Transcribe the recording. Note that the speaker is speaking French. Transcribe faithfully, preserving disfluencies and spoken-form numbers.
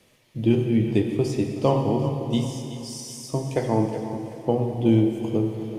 deux rue des Fossés Tambours, dix, cent quarante Pont-d'Œuvre